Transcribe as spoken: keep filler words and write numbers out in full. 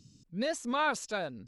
Miss Marston!